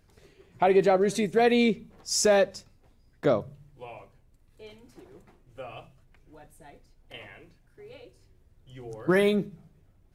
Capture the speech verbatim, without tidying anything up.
Howdy, good job. Rooster Teeth, ready, set, go. Log into the website and create your ring